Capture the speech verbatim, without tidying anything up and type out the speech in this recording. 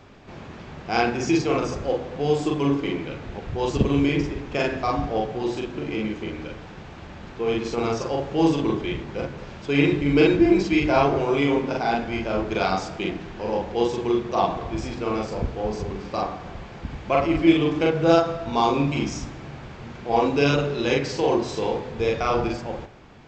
And this is known as opposable finger. Opposable means it can come opposite to any finger. So it is known as opposable finger. So in human beings we have only on the hand we have grasping or opposable thumb. This is known as opposable thumb. But if you look at the monkeys, on their legs also they have this